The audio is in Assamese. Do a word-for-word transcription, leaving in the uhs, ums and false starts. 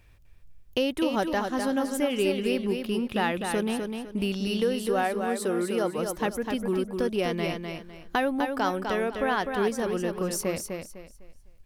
এইটো হতাশাজনক যে ৰে'লৱে বুকিং ক্লাৰ্কজনে দিল্লীলৈ যোৱাৰ মোৰ জৰুৰী অৱস্থাৰ প্ৰতি গুৰুত্ব দিয়া নাই আৰু মোক কাউণ্টাৰৰ পৰা আঁতৰি যাবলৈ কৈছে।